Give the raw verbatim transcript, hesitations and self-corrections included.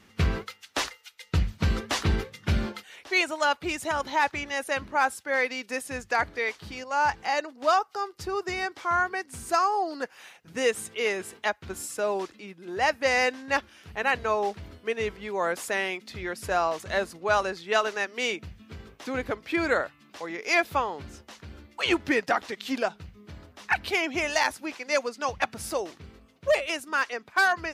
Greetings of love, peace, health, happiness, and prosperity. This is Doctor Akilah, and welcome to the Empowerment Zone. This is episode eleven, and I know many of you are saying to yourselves, as well as yelling at me through the computer or your earphones, "Where you been, Doctor Akilah? I came here last week and there was no episode. Where is my Empowerment